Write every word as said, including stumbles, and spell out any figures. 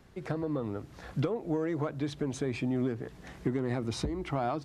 Come among them. Don't worry what dispensation you live in. You're going to have the same trials.